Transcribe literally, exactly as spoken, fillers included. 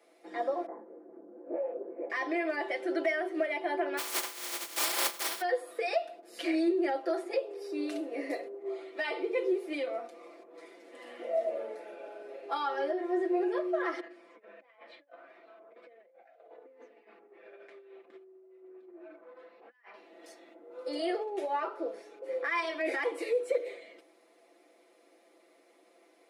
Tá bom? A minha irmã até tudo bem ela se molhar que ela tá numa... Tô sequinha, eu tô sequinha. Vai, fica aqui em cima. Ó, mas eu vou fazer menos a parte. E o óculos. Ah, é verdade, gente.